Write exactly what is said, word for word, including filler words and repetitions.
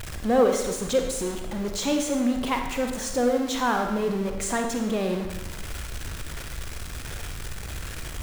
Lois was the gypsy, and the chase and recapture of the stolen child made an exciting game.